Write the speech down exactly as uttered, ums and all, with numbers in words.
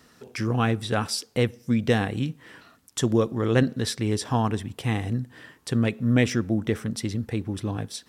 drives us every day to work relentlessly as hard as we can to make measurable differences in people's lives.